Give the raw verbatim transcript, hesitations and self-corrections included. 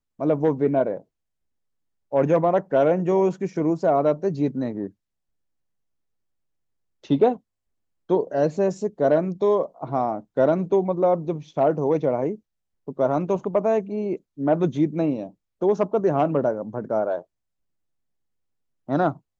मतलब वो विनर है। और जो हमारा करण, जो उसकी शुरू से आदत है जीतने की। ठीक है। तो ऐसे ऐसे करण तो, हाँ करण तो मतलब अब जब स्टार्ट हो गई चढ़ाई, तो करण तो उसको पता है कि मैं तो जीतना ही है, तो वो सबका ध्यान भटका भटका रहा है है ना।